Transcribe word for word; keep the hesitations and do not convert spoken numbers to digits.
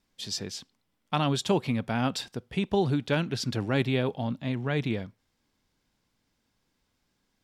And I was talking about the people who don't listen to radio on a radio.